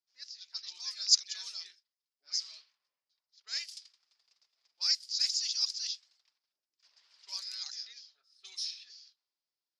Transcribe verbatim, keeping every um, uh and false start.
Jetzt, ich kann nicht bauen als Controller. Also, Spray? White? sechzig, achtzig? zweihundert. So shit.